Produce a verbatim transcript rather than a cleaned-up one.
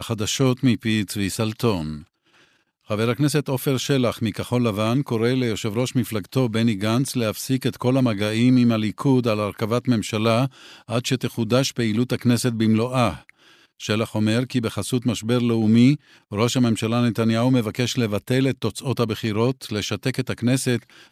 חדשות מפי צבי סלטון. חבר הכנסת עופר שלח מכחול לבן קורא ליושב ראש מפלגתו בני גנץ להפסיק את כל המגעים עם הליכוד על הרכבת ממשלה עד שתחודש פעילות הכנסת במלואה. שלח אומר כי בחסות משבר לאומי, ראש הממשלה נתניהו מבקש לבטל את תוצאות הבחירות, לשתק את הכנסת